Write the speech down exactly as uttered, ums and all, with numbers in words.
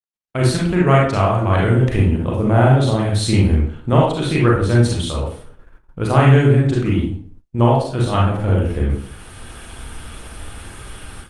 I simply write down my own opinion of the man as I have seen him, not as he represents himself, as I know him to be, not as I have heard of him.